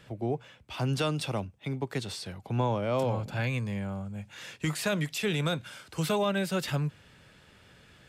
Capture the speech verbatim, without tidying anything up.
보고 반전처럼 행복해졌어요. 고마워요. 어, 다행이네요. 네. 육삼육칠님은 도서관에서 잠